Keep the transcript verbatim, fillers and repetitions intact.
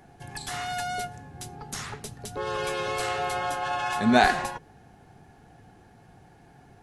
And that